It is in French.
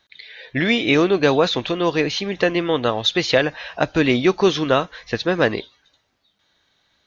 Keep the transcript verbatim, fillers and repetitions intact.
Lui et Onogawa sont honorés simultanément d'un rang spécial, appelé Yokozuna, cette même année.